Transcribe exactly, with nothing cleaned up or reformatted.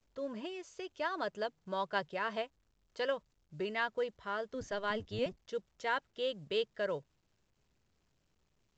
तुम्हें इससे क्या मतलब मौका क्या है? चलो, बिना कोई फालतू सवाल किए चुपचाप केक बेक करो।